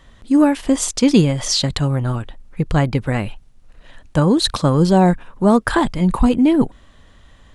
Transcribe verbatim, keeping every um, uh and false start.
"You are fastidious, Chateau Renaud," replied Debray. "Those clothes are well cut and quite new."